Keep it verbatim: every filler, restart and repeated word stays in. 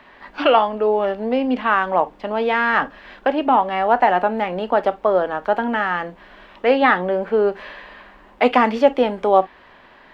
ลองดูไม่มีทางหรอกฉันว่ายากก็ที่บอกไงว่าแต่ละตำแหน่งนี่กว่าจะเปิดนะก็ตั้งนานและอีกอย่างหนึ่งคือไอการที่จะเตรียมตัว